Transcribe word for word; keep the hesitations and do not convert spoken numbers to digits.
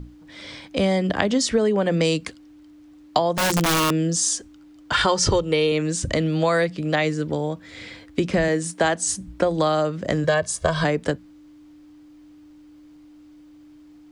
And I just really want to make all these names household names and more recognizable, because that's the love and that's the hype that